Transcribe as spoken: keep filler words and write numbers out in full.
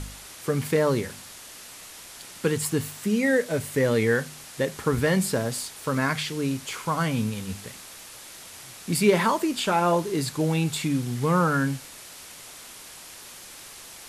from failure. But it's the fear of failure that prevents us from actually trying anything. You see, a healthy child is going to learn